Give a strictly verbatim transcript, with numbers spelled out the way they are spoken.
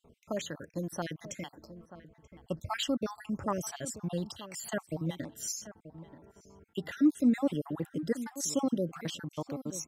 pressure inside the tent. The pressure building process may take several minutes. Become familiar with the different cylinder pressure builders